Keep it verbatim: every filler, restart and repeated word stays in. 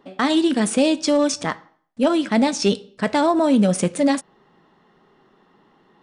愛梨が成長した。良い話、片思いの切なさ。